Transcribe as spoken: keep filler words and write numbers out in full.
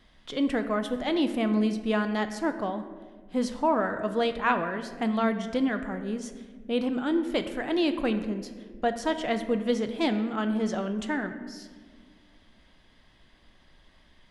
intercourse with any families beyond that circle. His horror of late hours and large dinner parties made him unfit for any acquaintance but such as would visit him on his own terms.